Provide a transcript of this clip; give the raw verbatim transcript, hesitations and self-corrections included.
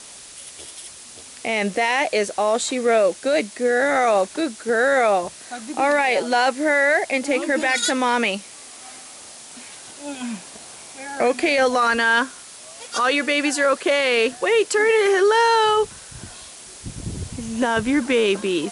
And that is all she wrote. Good girl. Good girl. All right, love her and take her back to mommy. Okay, Alana. All your babies are okay. Wait, turn it. Hello. Love your babies.